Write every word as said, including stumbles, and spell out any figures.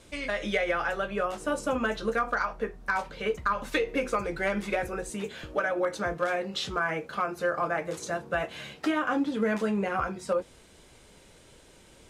Uh, yeah, y'all, I love you all so so much. Look out for outfit outfit outfit pics on the gram if you guys want to see what I wore to my brunch, my concert, all that good stuff. But yeah, I'm just rambling now. I'm so